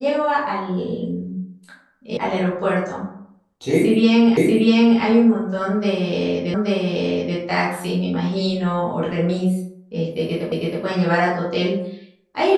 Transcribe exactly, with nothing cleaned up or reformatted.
Llego a- al, eh, al aeropuerto, si Sí, bien, si bien hay un montón de, de, de- de taxis, me imagino, o remis, este, que te, que te pueden llevar a tu hotel, hay